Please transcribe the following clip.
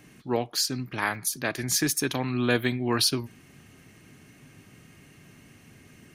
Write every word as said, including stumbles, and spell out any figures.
rocks and plants that insisted on living were surviving.